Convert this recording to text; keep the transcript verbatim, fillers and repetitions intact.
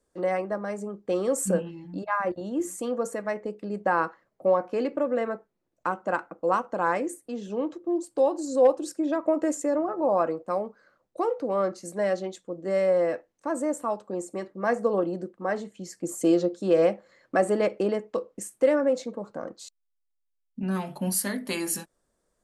né, ainda mais intensa, e Sim. aí sim você vai ter que lidar com aquele problema atra- lá atrás e junto com os- todos os outros que já aconteceram agora. Então, quanto antes, né, a gente puder fazer esse autoconhecimento, por mais dolorido, por mais difícil que seja, que é, mas ele é, ele é to- extremamente importante. Não, com certeza.